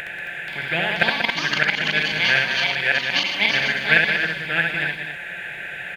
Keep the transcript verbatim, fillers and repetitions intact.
We've gone back to the Great Commission, Matthew twenty-eight, and we've read verses nineteen